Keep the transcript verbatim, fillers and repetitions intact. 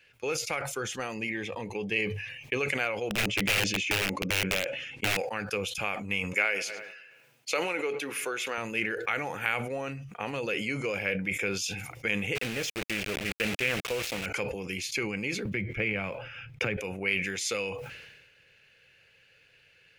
But let's talk first round leaders, Uncle Dave. You're looking at a whole bunch of guys this year, Uncle Dave, that, you know, aren't those top name guys. So I want to go through first round leader. I don't have one. I'm going to let you go ahead because I've been hitting this with these, but we've been damn close on a couple of these too. And these are big payout type of wagers. So